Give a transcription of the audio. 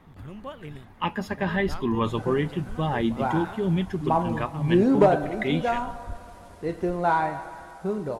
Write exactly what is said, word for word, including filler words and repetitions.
Akasaka High School was operated by the Tokyo Metropolitan Government Board of Education. Để tương lai hướng độ